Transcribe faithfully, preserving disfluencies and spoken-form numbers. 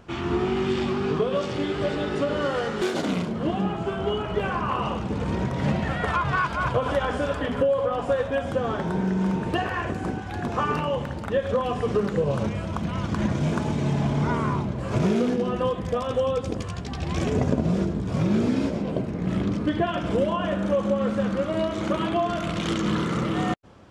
Little deep in the turn. Watch and look out! Okay, I said it before, but I'll say it this time. That's how you cross the blue line. Anybody want to know what the time was? It's been kind of quiet so far this afternoon. Time was?